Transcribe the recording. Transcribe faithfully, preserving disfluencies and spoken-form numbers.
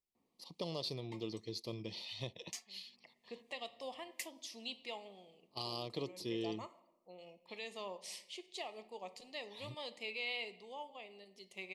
석병 나시는 분들도 계시던데. 그때가 또 한창 중이병 아, 그럴 그렇지. 때잖아? 어, 그래서 쉽지 않을 것 같은데 우리 엄마는 되게 노하우가 있는지 되게